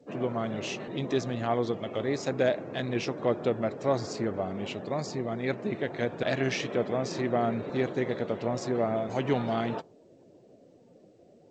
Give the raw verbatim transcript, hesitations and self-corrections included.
tudományos intézményhálózatnak a része, de ennél sokkal több, mert transzszilván, és a transzszilván értékeket erősíti, a transzszilván értékeket, a transzszilván hagyományt.